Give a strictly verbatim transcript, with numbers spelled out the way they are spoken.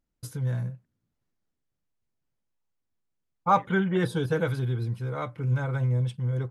Dostum yani. April diye söyle telaffuz ediyor bizimkiler. April nereden gelmiş bilmiyorum.